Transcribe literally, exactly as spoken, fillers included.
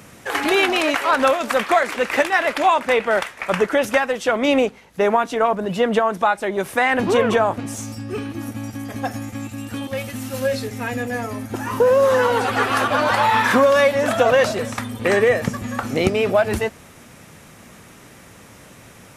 Mimi on the hoops, of course, the kinetic wallpaper of the Chris Gethard Show. Mimi, they want you to open the Jim Jones box. Are you a fan of Jim Jones? Kool-Aid is delicious, I don't know. Kool-Aid is delicious. It is. Mimi, what is it?